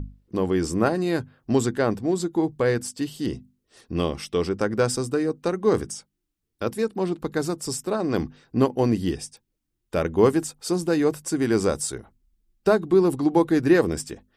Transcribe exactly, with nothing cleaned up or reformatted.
Новые знания, музыкант музыку, поэт стихи. Но что же тогда создает торговец? Ответ может показаться странным, но он есть. Торговец создает цивилизацию. Так было в глубокой древности,